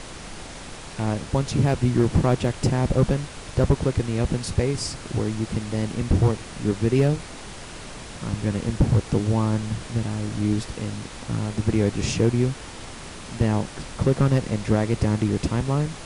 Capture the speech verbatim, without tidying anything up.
Uh, once you have the, your project tab open, double click in the open space where you can then import your video. I'm going to import the one that I used in uh, the video I just showed you. Now click on it and drag it down to your timeline.